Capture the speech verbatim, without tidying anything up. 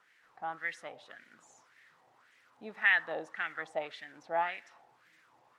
Conversations. You've had those conversations, right?